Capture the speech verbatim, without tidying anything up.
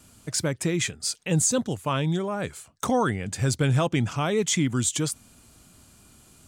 expectations, and simplifying your life. Corient has been helping high achievers just